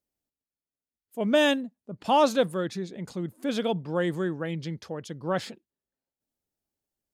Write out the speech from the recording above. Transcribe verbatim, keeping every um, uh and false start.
For men, the positive virtues include physical bravery ranging towards aggression.